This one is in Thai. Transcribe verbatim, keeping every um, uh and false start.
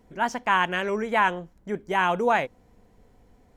ราชการนะรู้หรือยังหยุดยาวด้วย